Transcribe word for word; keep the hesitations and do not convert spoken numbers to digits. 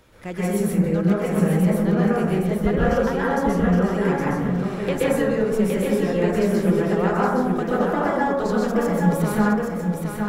Calle sesenta y dos, de Casa de Nacional, que desde el Palacio hay una zona de casa. El servicio de servicio de trabajo, cuatro